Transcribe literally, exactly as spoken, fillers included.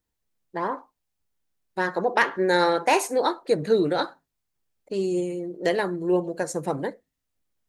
Đó. Và có một bạn ờ, test nữa, kiểm thử nữa, thì đấy là luôn một cả sản phẩm đấy.